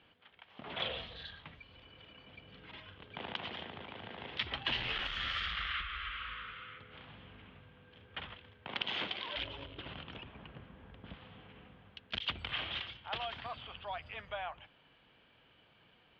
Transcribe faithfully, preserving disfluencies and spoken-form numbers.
Allied cluster strike inbound.